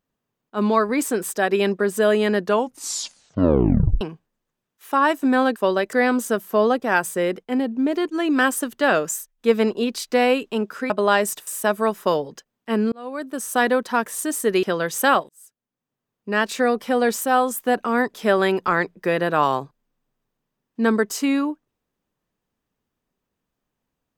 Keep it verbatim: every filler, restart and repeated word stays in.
A more recent study in Brazilian adults five milligrams of folic acid, an admittedly massive dose, given each day increased several-fold and lowered the cytotoxicity killer cells. Natural killer cells that aren't killing aren't good at all. Number two,